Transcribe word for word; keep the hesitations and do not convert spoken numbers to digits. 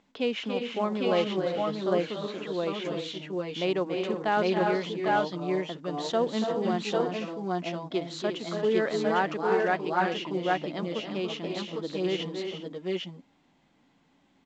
Educational formulation of social situation made over two thousand years has been so influential and gives such a clear and logical recognition of the implications of the divisions of the division.